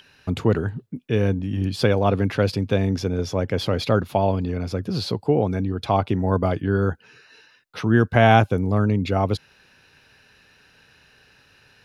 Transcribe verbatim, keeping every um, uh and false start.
on Twitter, and you say a lot of interesting things. And it's like, so I started following you and I was like, this is so cool. And then you were talking more about your career path and learning Java.